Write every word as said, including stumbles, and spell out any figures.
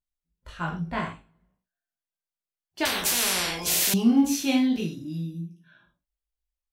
唐代。仗剑行千里，